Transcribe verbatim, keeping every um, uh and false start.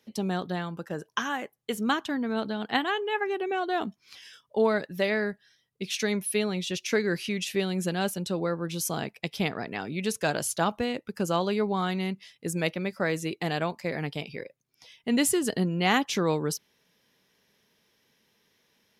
to melt down because I it's my turn to melt down and I never get to melt down. Or their extreme feelings just trigger huge feelings in us until where we're just like, I can't right now. You just got to stop it because all of your whining is making me crazy and I don't care and I can't hear it. And this is a natural response.